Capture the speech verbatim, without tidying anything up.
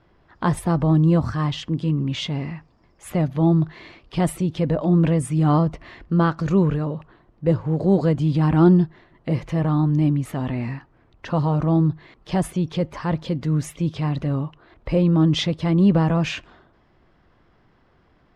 عصبانی و خشمگین میشه. سوم، کسی که به عمر زیاد مغروره و به حقوق دیگران احترام نمیذاره. چهارم، کسی که ترک دوستی کرده و پیمان شکنی براش